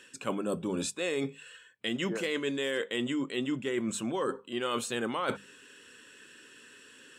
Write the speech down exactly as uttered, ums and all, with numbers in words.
coming up doing his thing, and you yeah. came in there and you and you gave him some work. You know what I'm saying? In my